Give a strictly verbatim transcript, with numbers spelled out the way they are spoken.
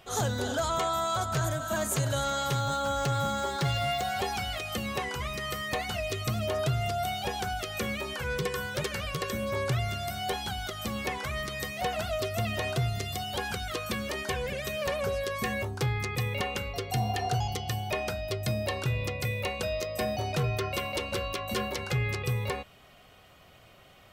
अल्लाह कर फैसला।